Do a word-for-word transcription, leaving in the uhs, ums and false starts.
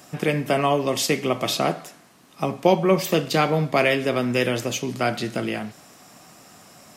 trenta-nou del segle passat, el poble hostatjava un parell de banderes de soldats italians.